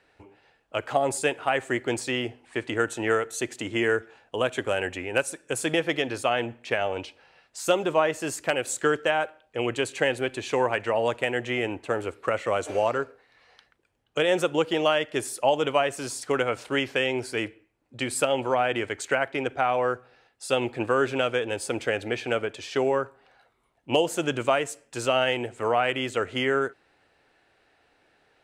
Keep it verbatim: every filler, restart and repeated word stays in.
a constant high frequency, fifty hertz in Europe, sixty here, electrical energy. And that's a significant design challenge. Some devices kind of skirt that and would just transmit to shore hydraulic energy in terms of pressurized water. What it ends up looking like is all the devices sort of have three things. They do some variety of extracting the power, some conversion of it, and then some transmission of it to shore. Most of the device design varieties are here.